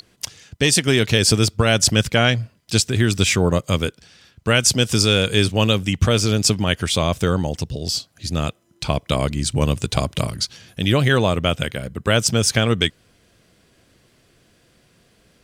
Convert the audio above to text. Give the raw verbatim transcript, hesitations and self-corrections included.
Basically, okay, so this Brad Smith guy, just the, here's the short of it. Brad Smith is a is one of the presidents of Microsoft. There are multiples. He's not top dog. He's one of the top dogs. And you don't hear a lot about that guy, but Brad Smith's kind of a big